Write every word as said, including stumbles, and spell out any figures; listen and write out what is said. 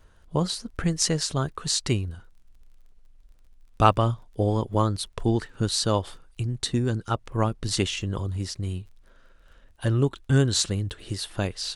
Was the princess like Christina? Baba all at once pulled herself into an upright position on his knee, and looked earnestly into his face.